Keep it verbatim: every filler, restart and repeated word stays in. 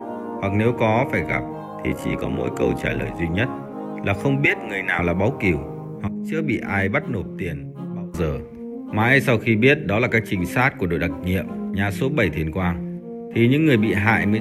Hoặc nếu có phải gặp thì chỉ có mỗi câu trả lời duy nhất là không biết người nào là báo cừu, hoặc chưa bị ai bắt nộp tiền bao giờ. Mãi sau khi biết đó là các trinh sát của đội đặc nhiệm nhà số bảy Thiên Quang thì những người bị hại mới